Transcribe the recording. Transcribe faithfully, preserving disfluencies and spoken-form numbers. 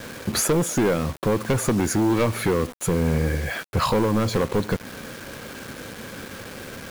אובססיה, פודקאסט הדיסקוגרפיות, בכל עונה של הפודקאסט